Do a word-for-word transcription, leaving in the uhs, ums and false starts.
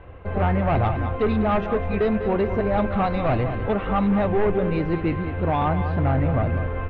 कराने वाला, तेरी नाश को कीड़े मकोड़े सरेआम खाने वाले, और हम है वो जो नेज़े पे भी कुरान सुनाने वाले।